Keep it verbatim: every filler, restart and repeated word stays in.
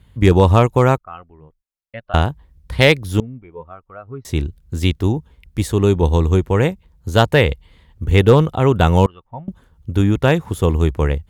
ব্যৱহাৰ কৰা কাঁড়বোৰত এটা ঠেক জোং ব্যৱহাৰ কৰা হৈছিল যিটো পিছলৈ বহল হৈ পৰে, যাতে ভেদন আৰু ডাঙৰ জখম দুয়োটাই সুচল হৈ পৰে।